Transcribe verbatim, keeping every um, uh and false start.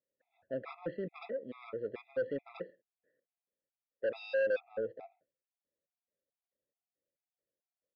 Aunque es simple, los objetivos simples, pero me gusta.